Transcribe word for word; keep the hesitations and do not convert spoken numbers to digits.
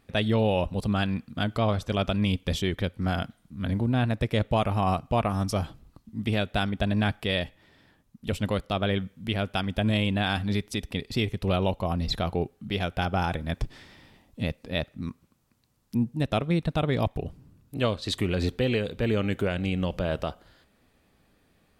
että joo, mutta mä en, mä en kauheasti laita niitten syyksi, että mä, mä niin kuin näen, ne tekee parhaa, parhaansa viheltää, mitä ne näkee. Jos ne koittaa välillä viheltää, mitä ne ei näe, niin sit, siitäkin, siitäkin tulee lokaa niskaa, kun viheltää väärin. Et, et, et, ne, tarvii, ne tarvii apua. Joo, siis kyllä. Siis peli, peli on nykyään niin nopeata,